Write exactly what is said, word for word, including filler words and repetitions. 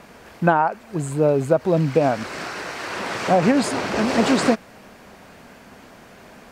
knot is the Zeppelin bend. Now here's an interesting